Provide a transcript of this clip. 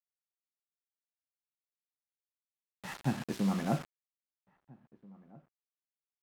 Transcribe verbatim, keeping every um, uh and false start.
¿Es una amenaza?